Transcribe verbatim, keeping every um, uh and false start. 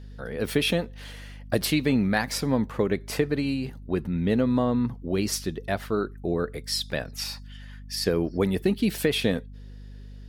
Efficient, achieving maximum productivity with minimum wasted effort or expense. So when you think efficient,